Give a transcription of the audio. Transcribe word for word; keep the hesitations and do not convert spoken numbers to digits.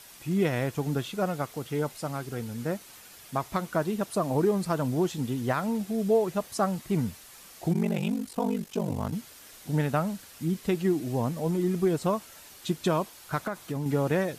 뒤에 조금 더 시간을 갖고 재협상하기로 했는데 막판까지 협상 어려운 사정 무엇인지 양 후보 협상팀 국민의힘 성일종 의원, 국민의당 이태규 의원 오늘 일 부에서 직접 각각 연결해